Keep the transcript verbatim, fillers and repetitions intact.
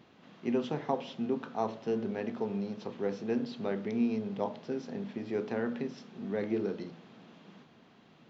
it also helps look after the medical needs of residents by bringing in doctors and physiotherapists regularly